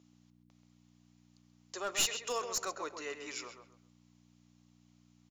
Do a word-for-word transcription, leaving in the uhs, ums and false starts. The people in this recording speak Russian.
Ты вообще тормоз какой-то, я вижу.